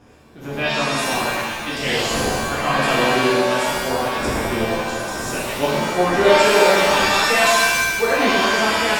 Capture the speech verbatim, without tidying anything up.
If the event doesn't fly, it takes for comments I will do less than four minutes and we'll do it in just a second. Welcome to Forward Direction. Podcast, where any podcast